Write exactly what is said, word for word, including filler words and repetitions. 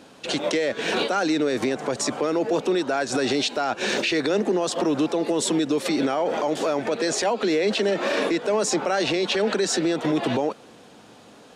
que quer estar ali no evento participando, oportunidades da gente estar chegando com o nosso produto a um consumidor final, a um, a um potencial cliente, né? Então, assim, para a gente é um crescimento muito bom.